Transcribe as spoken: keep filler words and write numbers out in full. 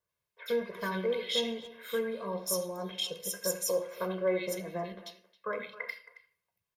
Through the foundation, Free also launched the successful fundraising event, Break.